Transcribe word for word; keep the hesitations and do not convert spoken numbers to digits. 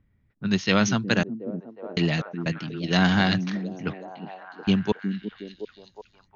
donde se basan para la relatividad, los tiempos